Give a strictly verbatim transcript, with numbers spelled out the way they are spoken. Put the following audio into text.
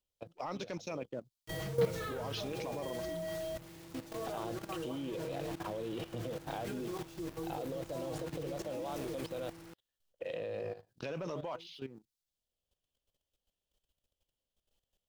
عنده كم سنة كان؟ وعشان يطلع برا مصر قعد كتير يعني حوالي قعد قعد مثلا هو سافر مثلا هو عنده كام سنة؟ آه... غالبا أربعة وعشرين